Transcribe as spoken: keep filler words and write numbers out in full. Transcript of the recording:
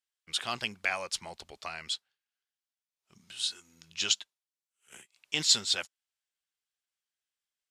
counting ballots multiple times, just instance after